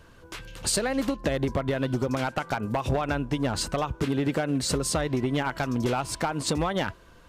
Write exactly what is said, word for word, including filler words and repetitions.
Selain itu, Teddy Pardiana juga mengatakan bahwa nantinya setelah penyelidikan selesai dirinya akan menjelaskan semuanya.